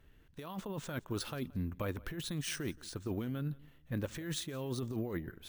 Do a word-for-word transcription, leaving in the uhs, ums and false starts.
The awful effect was heightened by the piercing shrieks of the women and the fierce yells of the warriors.